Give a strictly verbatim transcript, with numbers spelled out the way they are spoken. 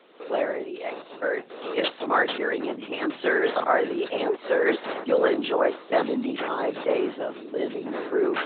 Clarity Experts. If smart hearing enhancers are the answers, you'll enjoy seventy-five days of living proof